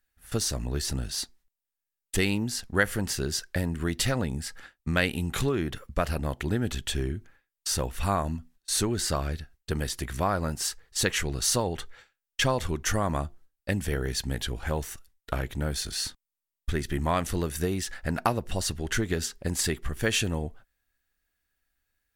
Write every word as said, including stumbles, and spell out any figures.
for some listeners. Themes, references, and retellings may include, but are not limited to, self-harm, suicide, domestic violence, sexual assault, childhood trauma, and various mental health diagnoses. Please be mindful of these and other possible triggers and seek professional